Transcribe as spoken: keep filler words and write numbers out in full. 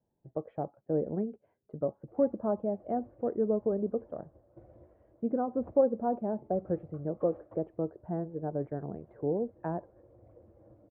a bookshop affiliate link to both support the podcast and support your local indie bookstore. You can also support the podcast by purchasing notebooks, sketchbooks, pens, and other journaling tools at